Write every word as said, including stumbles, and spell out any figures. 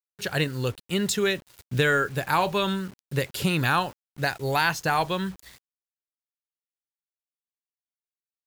I didn't look into it. Their the album that came out, that last album,